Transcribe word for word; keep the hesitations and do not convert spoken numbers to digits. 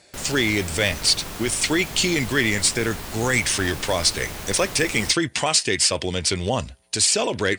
three Advanced, with three key ingredients that are great for your prostate. It's like taking three prostate supplements in one. To celebrate,